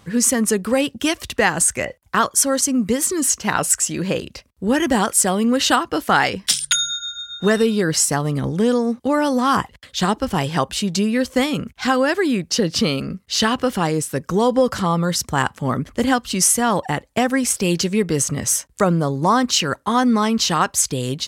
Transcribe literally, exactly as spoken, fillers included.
who sends a great gift basket? Outsourcing business tasks you hate? What about selling with Shopify? Whether you're selling a little or a lot, Shopify helps you do your thing, however you cha-ching. Shopify is the global commerce platform that helps you sell at every stage of your business. From the launch your online shop stage